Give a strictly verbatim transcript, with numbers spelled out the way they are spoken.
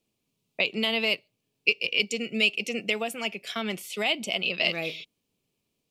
right? None of it, it, it didn't make, it didn't, there wasn't like a common thread to any of it. Right.